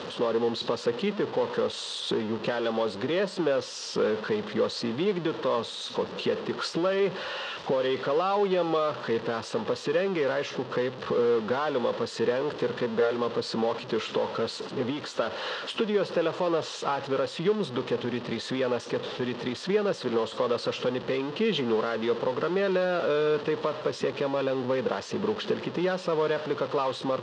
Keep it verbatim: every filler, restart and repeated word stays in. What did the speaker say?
Jis nori mums pasakyti, kokios jų keliamos grėsmės, kaip jos įvykdytos, kokie tikslai, ko reikalaujama, kaip esam pasirengę ir aišku, kaip galima pasirengti ir kaip galima pasimokyti iš to, kas vyksta. Studijos telefonas atviras jums du keturi trys vienas keturi trys vienas, Vilniaus kodas aštuoni penki, žinių radijo programėlė taip pat pasiekiama lengvai, drąsiai brūkštelkite ją savo repliką, klausimą ar